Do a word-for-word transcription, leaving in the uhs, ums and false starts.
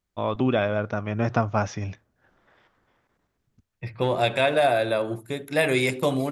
O dura de ver también, no es tan fácil. Es como, acá la, la busqué, claro, y es como